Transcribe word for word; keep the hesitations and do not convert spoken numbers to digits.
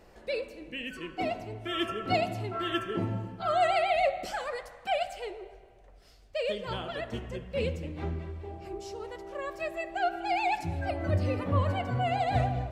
Beat him, beat him, beat him, beat him, beat him, beat him. I, parrot, beat him. The lover did beat him. I'm sure that craft is in the fleet. I would he had brought it there.